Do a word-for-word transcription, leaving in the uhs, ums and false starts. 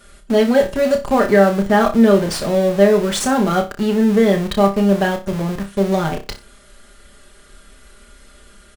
They went through the courtyard without notice, although there were some up even then talking about the wonderful light.